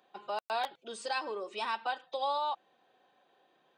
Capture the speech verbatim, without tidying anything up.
पर दूसरा हुरूफ यहाँ पर तो